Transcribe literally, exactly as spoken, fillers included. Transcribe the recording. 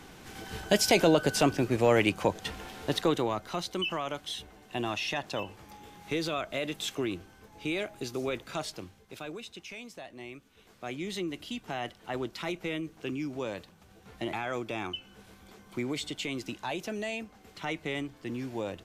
Let's take a look at something we've already cooked. Let's go to our custom products and our chateau. Here's our edit screen. Here is the word custom. If I wish to change that name, by using the keypad, I would type in the new word, an arrow down. If we wish to change the item name, type in the new word.